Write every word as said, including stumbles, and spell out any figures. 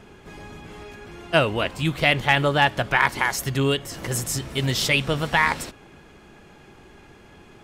Oh, what? You can't handle that? The bat has to do it because it's in the shape of a bat?